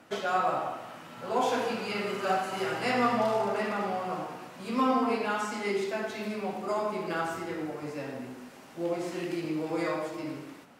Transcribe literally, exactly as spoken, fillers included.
Loša higijenizacija, nemamo ovo, nemamo ono. Imamo li nasilje i šta činimo protiv nasilja u ovoj zemlji, u ovoj sredini, u ovoj opštini?